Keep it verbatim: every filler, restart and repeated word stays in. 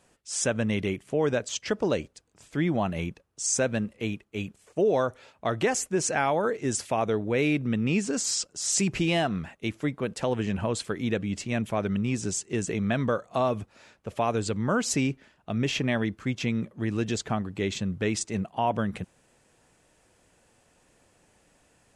seven eight eight four. That's eight eight eight, three one eight, seven eight eight four. Our guest this hour is Father Wade Menezes, C P M, a frequent television host for E W T N. Father Menezes is a member of the Fathers of Mercy, a missionary preaching religious congregation based in Auburn, Kentucky.